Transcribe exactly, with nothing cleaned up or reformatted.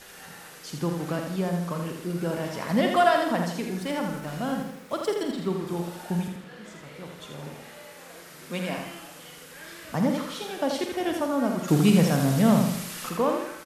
지도부가 이 안건을 의결하지 않을 거라는 관측이 우세합니다만 어쨌든 지도부도 고민할 수밖에 없죠. 왜냐? 만약 혁신위가 실패를 선언하고 조기 해산하면 그건